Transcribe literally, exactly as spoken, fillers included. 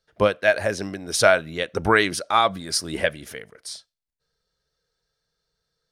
but that hasn't been decided yet. The Braves, obviously, heavy favorites.